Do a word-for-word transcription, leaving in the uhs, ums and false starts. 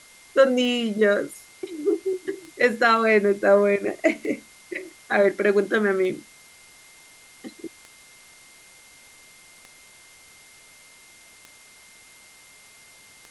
Son niños. Está bueno, está buena. A ver, pregúntame a mí.